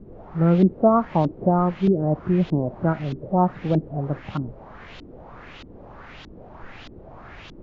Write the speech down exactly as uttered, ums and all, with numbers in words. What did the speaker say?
Marissa Hotel V I P Hotel and Crossway Elephant